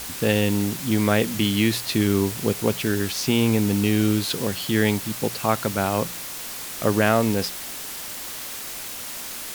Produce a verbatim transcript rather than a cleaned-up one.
than you might be used to with what you're seeing in the news or hearing people talk about around this